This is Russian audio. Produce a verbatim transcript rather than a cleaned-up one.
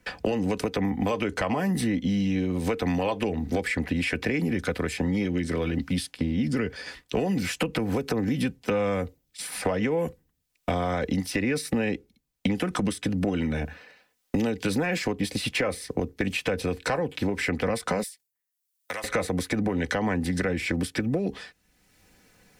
Он вот в этом молодой команде и в этом молодом, в общем-то, еще тренере, который еще не выиграл Олимпийские игры, он что-то в этом видит а, свое а, интересное и не только баскетбольное. Но ты знаешь, вот если сейчас вот перечитать этот короткий, в общем-то, рассказ, рассказ о баскетбольной команде, играющей в баскетбол,